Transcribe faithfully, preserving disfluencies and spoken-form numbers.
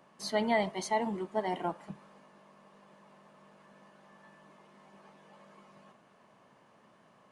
Sueña de empezar un grupo de rock.